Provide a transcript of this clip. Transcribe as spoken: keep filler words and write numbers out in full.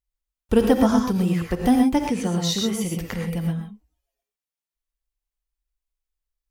Проте багато моїх питань так і залишилися відкритими.